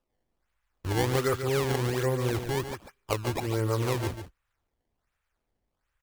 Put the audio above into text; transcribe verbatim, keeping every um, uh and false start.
Но он многослойный нейронный путь, обычный на многих,